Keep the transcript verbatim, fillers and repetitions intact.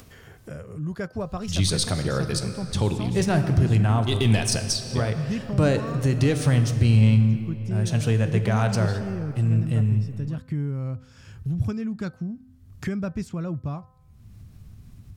Lukaku à Paris. Jesus coming to earth isn't totally. It's not completely novel in that sense, right? But the difference being uh, essentially that the gods are in. in C'est-à-dire que euh, vous prenez Lukaku, que Mbappé soit là ou pas,